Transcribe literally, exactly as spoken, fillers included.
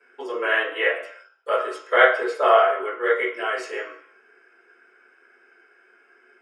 the man yet, but his practiced eye would recognize him.